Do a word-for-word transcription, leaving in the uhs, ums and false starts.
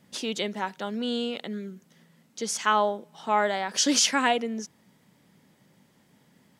huge impact on me and just how hard I actually tried. And